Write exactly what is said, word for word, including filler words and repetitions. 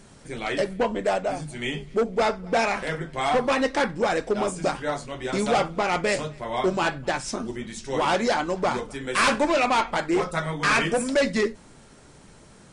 ẹ gbọ́ mi dáadáa gbogbo agbára tó bá ní kádùá rẹ kó má gbà irú agbára bẹ́ẹ̀ ó máa dasán wàá rí àánú gbà aago mẹ́rin la máa pàdé aago méje